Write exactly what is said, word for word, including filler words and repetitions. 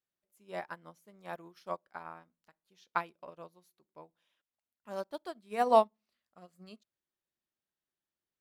a nosenia rúšok a taktiež aj o rozostupov. E, Toto dielo e, znič